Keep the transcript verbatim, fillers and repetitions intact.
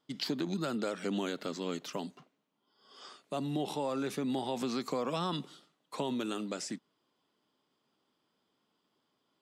شده بودن در حمایت از آقای ترامپ و مخالف محافظه‌کارا هم کاملا بسیط.